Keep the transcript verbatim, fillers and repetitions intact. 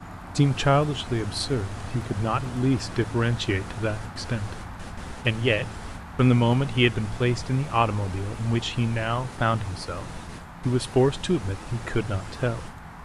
It seemed childishly absurd that he could not at least differentiate to that extent. And yet, from the moment he had been placed in the automobile in which he now found himself, he was forced to admit that he could not tell.